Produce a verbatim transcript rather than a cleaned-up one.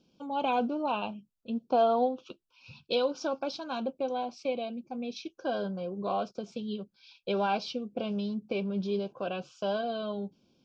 namorado lá. Então, fi- eu sou apaixonada pela cerâmica mexicana. Eu gosto, assim, eu, eu acho, para mim, em termos de decoração.